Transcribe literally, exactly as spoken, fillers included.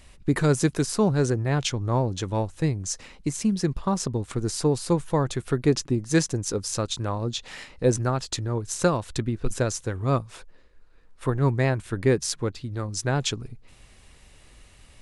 Because if the soul has a natural knowledge of all things, it seems impossible for the soul so far to forget the existence of such knowledge as not to know itself to be possessed thereof. For no man forgets what he knows naturally.